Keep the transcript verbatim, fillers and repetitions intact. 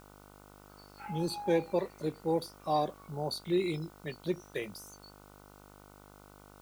Newspaper reports are mostly in metric times.